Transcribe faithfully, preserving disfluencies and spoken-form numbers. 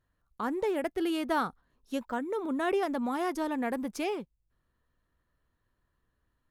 அந்த எடத்திலேயே தான் என் கண்ணு முன்னாடி அந்த மாயாஜாலம் நடந்துச்சே!